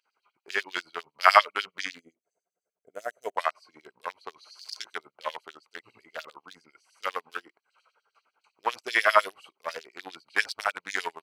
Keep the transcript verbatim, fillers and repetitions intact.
It was about to be, and I hope I see it, but I'm so sick of the Dolphins thinking they got a reason to celebrate. Once they out, it was like it was just about to be over.